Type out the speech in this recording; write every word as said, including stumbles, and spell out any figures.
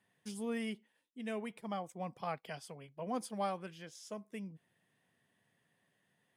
usually, you know, we come out with one podcast a week, but once in a while there's just something